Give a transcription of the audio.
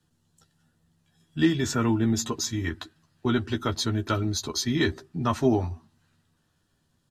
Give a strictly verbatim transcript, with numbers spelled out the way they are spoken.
Lili saruli mistoqsijiet u l-implikazzjoni tal-mistoqsijiet nafuhom.